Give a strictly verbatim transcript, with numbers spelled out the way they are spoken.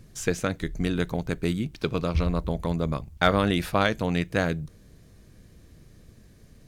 sept cents quelques mille de comptes à payer, puis tu n'as pas d'argent dans ton compte de banque. Avant les fêtes, on était à